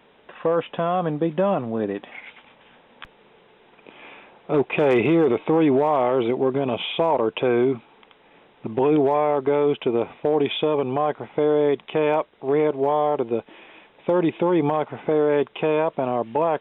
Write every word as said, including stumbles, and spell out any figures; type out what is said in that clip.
the first time and be done with it. Okay, here are the three wires that we're going to solder to. The blue wire goes to the forty-seven microfarad cap, red wire to the thirty-three microfarad cap, and our black